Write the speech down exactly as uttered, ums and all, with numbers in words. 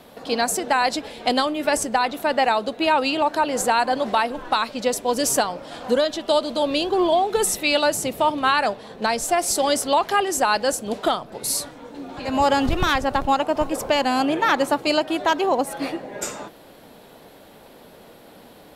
Aqui na cidade, é na Universidade Federal do Piauí, localizada no bairro Parque de Exposição. Durante todo o domingo, longas filas se formaram nas seções localizadas no campus. Demorando demais, já está com hora que eu estou aqui esperando e nada, essa fila aqui está de rosca.